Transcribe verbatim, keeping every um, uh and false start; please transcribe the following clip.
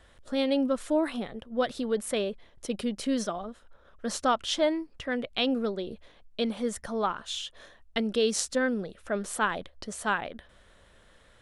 Planning beforehand what he would say to Kutuzov, Rostopchin turned angrily in his kalash and gazed sternly from side to side.